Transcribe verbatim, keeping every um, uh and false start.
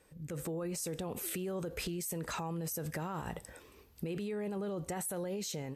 the voice or don't feel the peace and calmness of God. Maybe you're in a little desolation